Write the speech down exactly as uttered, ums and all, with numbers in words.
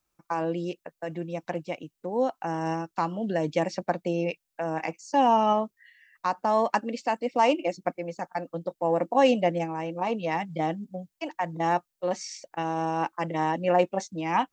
kali ke dunia kerja itu, eee, kamu belajar seperti, eee, Excel atau administratif lain ya seperti misalkan untuk PowerPoint dan yang lain-lain ya dan mungkin ada plus eee, ada nilai plusnya